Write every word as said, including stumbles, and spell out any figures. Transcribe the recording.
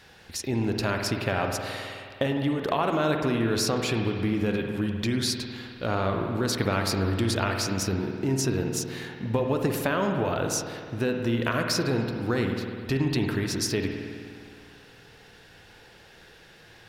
in the taxi cabs. And you would automatically, your assumption would be that it reduced uh, risk of accident, or reduced accidents and incidents. But what they found was that the accident rate didn't increase. It stayed